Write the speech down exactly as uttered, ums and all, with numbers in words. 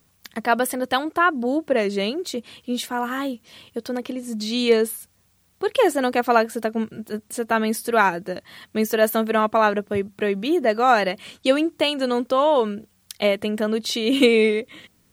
acaba sendo até um tabu pra gente. A gente fala, ai, eu tô naqueles dias. Por que você não quer falar que você tá, com, você tá menstruada? Menstruação virou uma palavra proibida agora? E eu entendo, não tô é, tentando te...